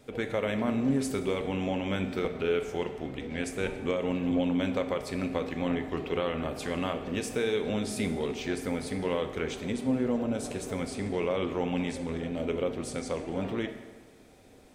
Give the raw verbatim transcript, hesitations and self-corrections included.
Pe Caraiman nu este doar un monument de for public, nu este doar un monument aparținând patrimoniului cultural național. Este un simbol și este un simbol al creștinismului românesc, este un simbol al românismului în adevăratul sens al cuvântului.